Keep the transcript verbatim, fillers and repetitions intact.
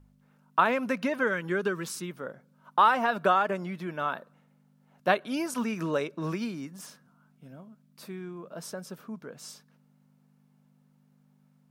I am the giver and you're the receiver. I have God and you do not. That easily la- leads, you know, to a sense of hubris.